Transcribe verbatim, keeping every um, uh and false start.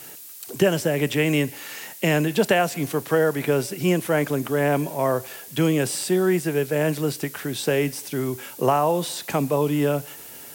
Dennis Agajanian, and just asking for prayer because he and Franklin Graham are doing a series of evangelistic crusades through Laos, Cambodia,